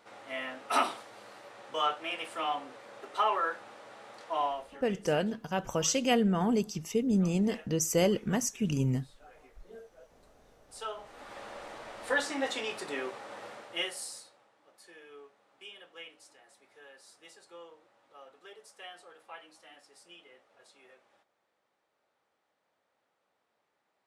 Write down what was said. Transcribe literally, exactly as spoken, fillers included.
Appleton rapproche également l'équipe féminine de celle masculine.